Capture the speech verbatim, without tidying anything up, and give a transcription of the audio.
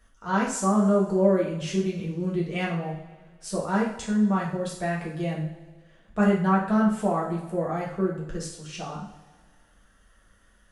I saw no glory in shooting a wounded animal, so I turned my horse back again, but had not gone far before I heard the pistol shot.